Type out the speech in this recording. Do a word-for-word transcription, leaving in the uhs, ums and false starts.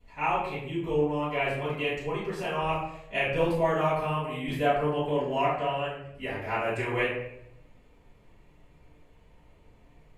How can you go wrong, guys? Once again, twenty percent off at built bar dot com when you use that promo code LOCKEDON. You gotta do it.